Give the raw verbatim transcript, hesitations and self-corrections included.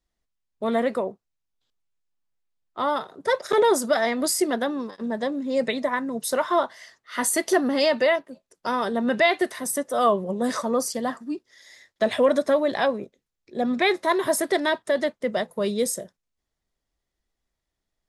ولا رجعوا؟ اه طب خلاص بقى يعني، بصي مادام مادام هي بعيدة عنه، وبصراحة حسيت لما هي بعدت، اه لما بعدت حسيت اه والله خلاص يا لهوي، ده الحوار ده طول قوي. لما بعدت عنه حسيت انها ابتدت تبقى كويسة.